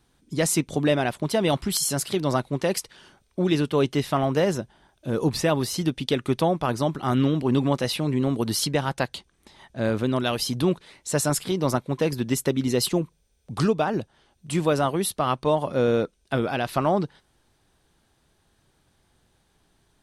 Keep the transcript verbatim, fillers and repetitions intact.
il y a ces problèmes à la frontière, mais en plus, ils s'inscrivent dans un contexte où les autorités finlandaises euh, observent aussi depuis quelque temps, par exemple, un nombre, une augmentation du nombre de cyberattaques euh, venant de la Russie. Donc, ça s'inscrit dans un contexte de déstabilisation globale du voisin russe par rapport euh, à la Finlande.